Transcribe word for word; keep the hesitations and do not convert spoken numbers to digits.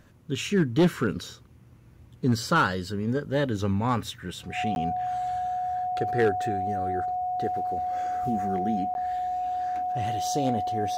the sheer difference in size. I mean, that that is a monstrous machine compared to, you know, your typical Hoover Elite. I had a Sanitaire